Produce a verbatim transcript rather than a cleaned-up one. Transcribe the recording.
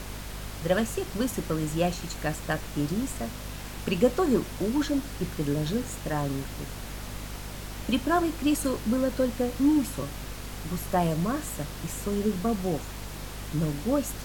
Дровосек высыпал из ящичка остатки риса, приготовил ужин и предложил страннику. Приправой к рису было только мисо, густая масса из соевых бобов, но гость